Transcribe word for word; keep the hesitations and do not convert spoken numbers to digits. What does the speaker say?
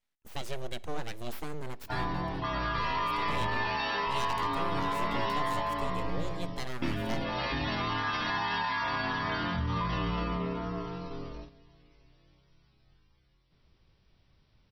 Vous faisiez vos dépôts avec vos fans dans la petite salle. C'était bien beau. Et avec le temps, j'ai ces contrats, vous écoutez des milliers de dollars en fait.